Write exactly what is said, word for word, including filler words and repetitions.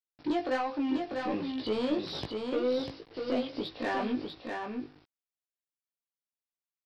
Wir brauchen, wir brauchen fünfzig bis sechzig Gramm,